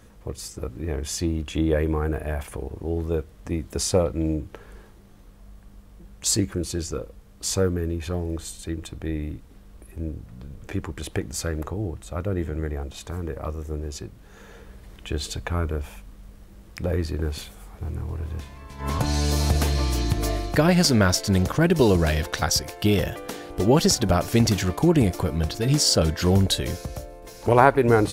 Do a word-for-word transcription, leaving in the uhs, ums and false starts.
what's the, you know, C, G, A minor, F, or all the, the, the certain sequences that so many songs seem to be in, people just pick the same chords. I don't even really understand it, other than is it just a kind of laziness? I don't know what it is. Guy has amassed an incredible array of classic gear, but what is it about vintage recording equipment that he's so drawn to? Well, I have been around